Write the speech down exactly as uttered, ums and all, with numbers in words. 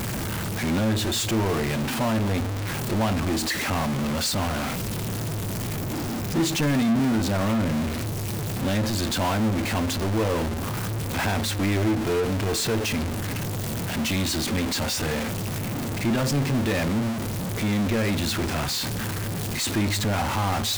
who knows her story, and finally, the one who is to come, the Messiah. This journey mirrors our own. Lent is a time when we come to the well, perhaps weary, burdened, or searching, and Jesus meets us there. He doesn't condemn, he engages with us. He speaks to our hearts